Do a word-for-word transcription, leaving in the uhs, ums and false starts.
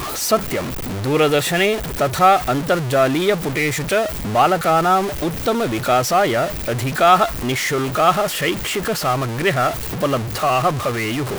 सत्यं, दूरदर्शने तथा अन्तर्जालीयपुटेषु च बालकानाम् उत्तमविकासाय अधिकाः निःशुल्काः शैक्षिकसामग्र्यः उपलब्धाः भवेयुः।